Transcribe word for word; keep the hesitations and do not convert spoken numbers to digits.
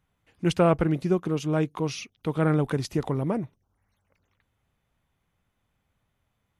No estaba permitido que los laicos tocaran la Eucaristía con la mano.